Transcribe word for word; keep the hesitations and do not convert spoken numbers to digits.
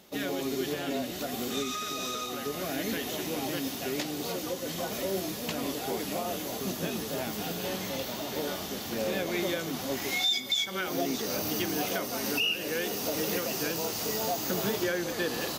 Yeah, we um, come out once and you give me the shovel. You know what you're doing. Completely overdid it.